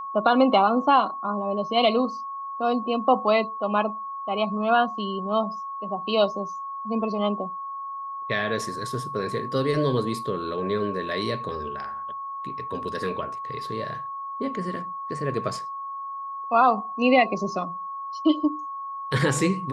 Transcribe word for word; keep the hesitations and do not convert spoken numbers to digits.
Totalmente, avanza a la velocidad de la luz. Todo el tiempo puede tomar tareas nuevas y nuevos desafíos. Es, es impresionante. Claro, eso, eso es potencial. Todavía no hemos visto la unión de la I A con la qui- computación cuántica. Y eso ya, ya, ¿qué será? ¿Qué será que pasa? Wow, ni idea qué es eso. Ah, sí.